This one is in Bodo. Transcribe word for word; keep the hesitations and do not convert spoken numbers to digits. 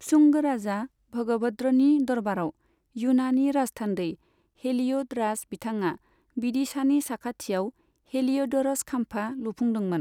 शुंग राजा भगभद्रनि दरबाराव युनानी राजथान्दै हेलिय'ड'रास बिथाङा विदिशानि साखाथियाव हेलिय'ड'रस खाम्फा लुफुंदोंमोन।